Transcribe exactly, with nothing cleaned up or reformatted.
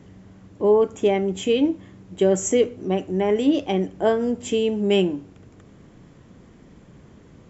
O Thiam Chin Joseph McNally and Ng Chee Meng